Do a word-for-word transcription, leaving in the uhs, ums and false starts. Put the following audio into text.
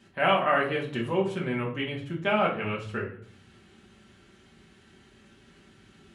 How are his devotion and obedience to God illustrated?